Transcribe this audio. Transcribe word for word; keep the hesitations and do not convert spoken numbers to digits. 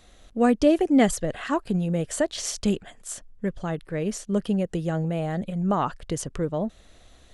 "Why, David Nesbit, how can you make such statements?" replied Grace, looking at the young man in mock disapproval.